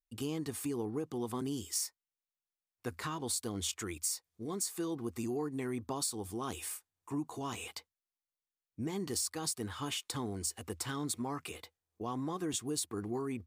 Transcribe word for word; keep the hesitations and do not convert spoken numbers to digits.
began to feel a ripple of unease. The cobblestone streets, once filled with the ordinary bustle of life, grew quiet. Men discussed in hushed tones at the town's market, while mothers whispered worried